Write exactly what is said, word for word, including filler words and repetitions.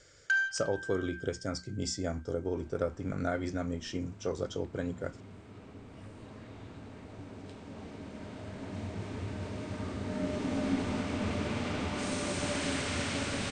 sa otvorili kresťanským misiám, ktoré boli teda tým najvýznamnejším, čo začalo prenikať.